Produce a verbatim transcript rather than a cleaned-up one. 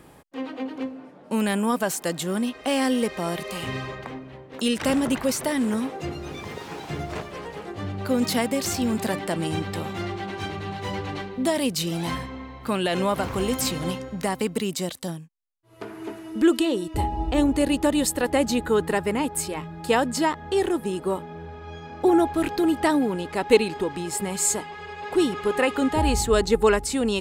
Una nuova stagione è alle porte. Il tema di quest'anno? Concedersi un trattamento. Da regina, con la nuova collezione Dave Bridgerton. Bluegate è un territorio strategico tra Venezia, Chioggia e Rovigo. Un'opportunità unica per il tuo business. Qui potrai contare su agevolazioni